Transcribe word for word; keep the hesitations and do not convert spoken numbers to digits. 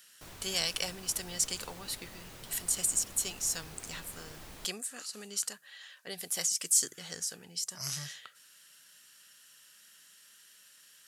Det jeg ikke er minister, men jeg skal ikke overskygge de fantastiske ting, som jeg har fået gennemført som minister, og den fantastiske tid, jeg havde som minister. Mm-hmm.